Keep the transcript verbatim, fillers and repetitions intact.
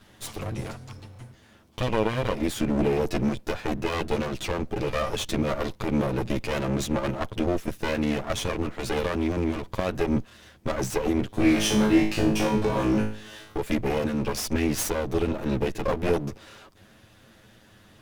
أستراليا. قرر رئيس الولايات المتحدة دونالد ترامب إلغاء اجتماع القمة الذي كان مزمع عقده في الثاني عشر من حزيران يونيو القادم مع الزعيم الكوري الشمالي كيم جونغ أون. وفي بيان رسمي صادر عن البيت الأبيض